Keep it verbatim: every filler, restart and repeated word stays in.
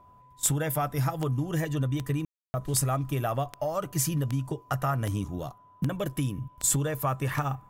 सूरह फातिहा वो नूर है जो नबी करीम सल्लल्लाहु अलैहि वसल्लम के अलावा और किसी नबी को अता नहीं हुआ। नंबर तीन, सूरह फातिहा